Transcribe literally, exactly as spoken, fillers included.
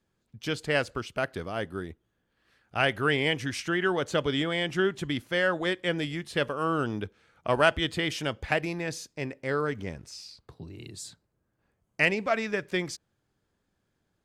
just has perspective. I agree. I agree. Andrew Streeter, what's up with you, Andrew? To be fair, Whit and the Utes have earned a reputation of pettiness and arrogance. Please. Anybody that thinks